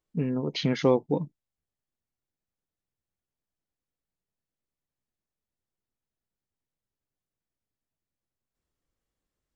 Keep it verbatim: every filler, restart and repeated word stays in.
嗯，我听说过。